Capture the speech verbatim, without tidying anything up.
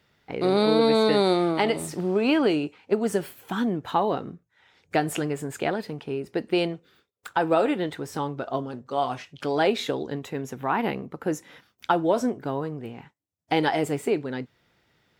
And, mm. and it's really, it was a fun poem, Gunslingers and Skeleton Keys. But then I wrote it into a song, but oh my gosh, glacial in terms of writing, because I wasn't going there. And as I said, when I